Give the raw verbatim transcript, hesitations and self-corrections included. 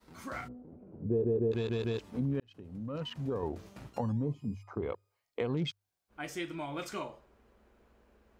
Crap. And you actually must go on a missions trip. At least I saved them all. Let's go.